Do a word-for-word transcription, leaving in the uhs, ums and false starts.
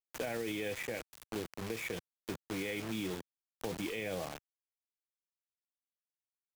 Darriere chefs were commissioned to create meals for the airline.